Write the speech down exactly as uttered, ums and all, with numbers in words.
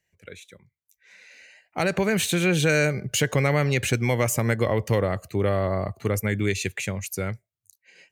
treścią. Ale powiem szczerze, że przekonała mnie przedmowa samego autora, która, która znajduje się w książce.